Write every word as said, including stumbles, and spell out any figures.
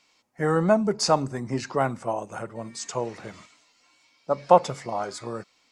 He remembered something his grandfather had once told him, that butterflies were